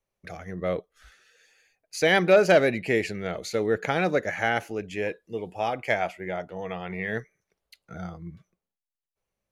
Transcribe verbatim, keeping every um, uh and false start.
talking about. Sam does have education though, so we're kind of like a half legit little podcast we got going on here. Um,